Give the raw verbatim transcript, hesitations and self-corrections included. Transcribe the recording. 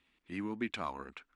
He will be tolerant,